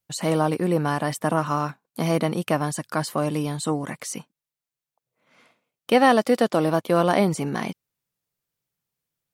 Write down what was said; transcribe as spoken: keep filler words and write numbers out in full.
jos heillä oli ylimääräistä rahaa ja heidän ikävänsä kasvoi liian suureksi. Keväällä tytöt olivat joella ensimmäiset.